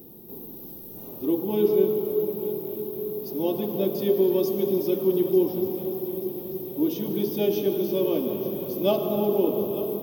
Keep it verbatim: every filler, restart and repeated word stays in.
Другой же с молодых ногтей был воспитан в законе Божьем, получил блестящее образование, знатного рода,